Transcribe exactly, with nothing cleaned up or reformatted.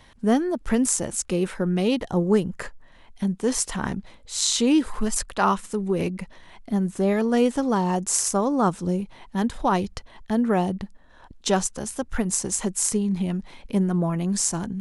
Then the princess gave her maid a wink, and this time she whisked off the wig, and there lay the lad so lovely and white and red, just as the princess had seen him in the morning sun.